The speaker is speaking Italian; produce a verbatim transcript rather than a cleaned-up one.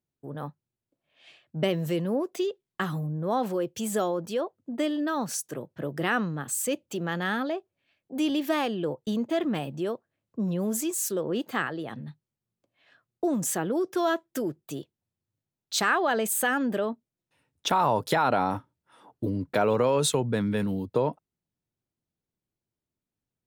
uno. Benvenuti a un nuovo episodio del nostro programma settimanale di livello intermedio News in Slow Italian. Un saluto a tutti. Ciao Alessandro. Ciao Chiara. Un caloroso benvenuto